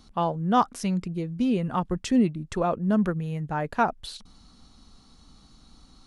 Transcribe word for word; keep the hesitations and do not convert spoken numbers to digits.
I'll not sing to give thee an opportunity to outnumber me in thy cups."